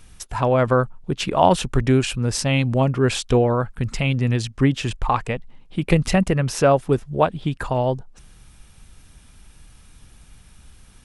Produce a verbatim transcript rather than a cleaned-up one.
however, which he also produced from the same wondrous store contained in his breeches pocket, he contented himself with what he called